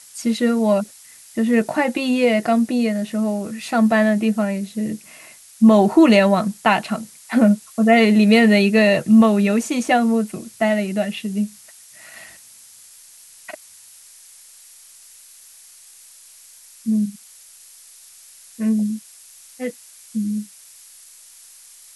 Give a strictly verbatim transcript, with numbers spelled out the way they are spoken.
其实我就是快毕业、刚毕业的时候，上班的地方也是某互联网大厂，我在里面的一个某游戏项目组待了一段时间。嗯嗯，呃嗯。